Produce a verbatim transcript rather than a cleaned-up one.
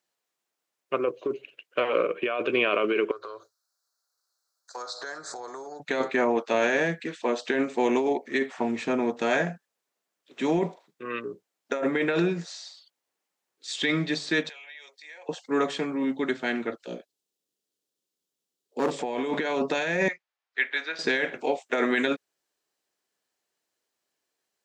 मतलब कुछ आ, याद नहीं आ रहा मेरे को तो। फर्स्ट एंड फॉलो क्या क्या होता है कि फर्स्ट एंड फॉलो एक फंक्शन होता है जो हम्म टर्मिनल स्ट्रिंग जिससे चल रही होती है उस प्रोडक्शन रूल को डिफाइन करता है। और फॉलो क्या होता है, it is a set of terminal